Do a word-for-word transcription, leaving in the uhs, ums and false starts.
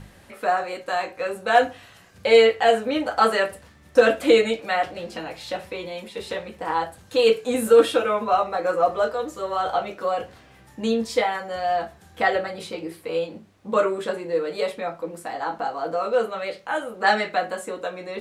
felvétel közben. Ez mind azért történik, mert nincsenek se fényeim, se semmi, tehát két izzósorom van meg az ablakom, szóval amikor nincsen kellő mennyiségű fény, borús az idő, vagy ilyesmi, akkor muszáj lámpával dolgoznom, és ez nem éppen tesz jót a minőségre.